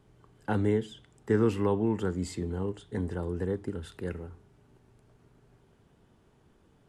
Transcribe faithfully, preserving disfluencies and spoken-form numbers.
A més, té dos lòbuls addicionals entre el dret i l'esquerre.